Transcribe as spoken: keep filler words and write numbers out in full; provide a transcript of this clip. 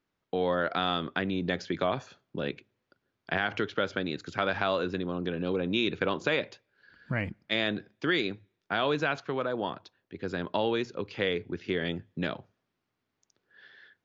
or um, I need next week off. Like, I have to express my needs, because how the hell is anyone going to know what I need if I don't say it? Right. And three, I always ask for what I want, because I'm always okay with hearing no.